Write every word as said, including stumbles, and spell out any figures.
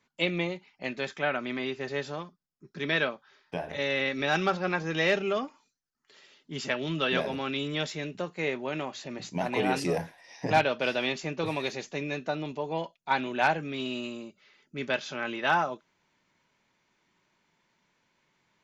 M, entonces, claro, a mí me dices eso. Primero, Claro, eh, me dan más ganas de leerlo. Y segundo, yo como claro. niño siento que, bueno, se me está Más negando. curiosidad. Claro, pero también siento como que se está intentando un poco anular mi, mi personalidad. O